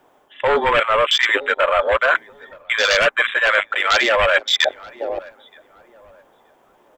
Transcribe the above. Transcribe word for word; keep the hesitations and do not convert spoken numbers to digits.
Fou governador civil de Tarragona i delegat d'ensenyament primari a València.